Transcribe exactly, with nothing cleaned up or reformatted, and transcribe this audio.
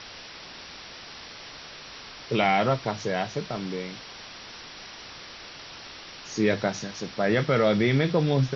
Claro, acá se hace también. Sí, acá se hace paella, pero dime cómo